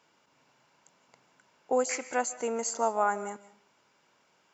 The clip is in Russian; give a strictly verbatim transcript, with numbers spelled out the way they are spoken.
оси простыми словами